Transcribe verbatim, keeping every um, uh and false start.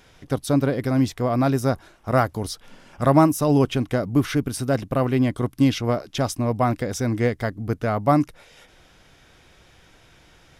Директор Центра экономического анализа «Ракурс». Роман Солодченко, бывший председатель правления крупнейшего частного банка СНГ, как БТА-банк.